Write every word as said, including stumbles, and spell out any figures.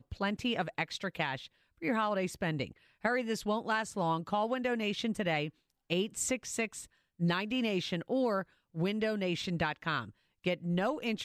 plenty of extra cash for your holiday spending. Hurry, this won't last long. Call Window Nation today, eight six six, nine zero, Nation or window nation dot com. Get no interest.